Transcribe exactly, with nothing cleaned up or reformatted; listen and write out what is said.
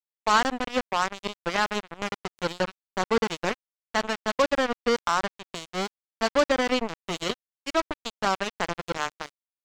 பாரம்பரிய பாணியில் விழாவை முன்னெடுத்துச் செல்லும் சகோதரிகள் தங்கள் சகோதரருக்கு ஆரத்தி செய்து சகோதரரின் நெற்றியில் சிவப்பு டீக்காவை தடவுகிறார்கள்.